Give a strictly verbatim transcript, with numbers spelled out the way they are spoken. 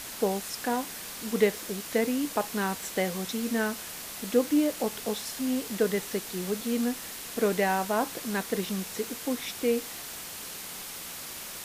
Polska bude v úterý patnáctého října v době od osmi do deseti hodin prodávat na tržnici u pošty